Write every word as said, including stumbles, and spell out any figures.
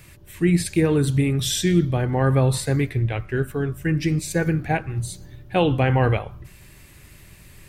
Freescale is being sued by Marvell Semiconductor for infringing seven patents held by Marvell.